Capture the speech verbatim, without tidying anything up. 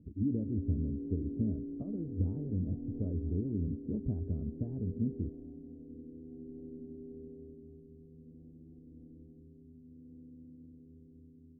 eat everything and stay thin. Others diet and exercise daily and still pack on fat in inches.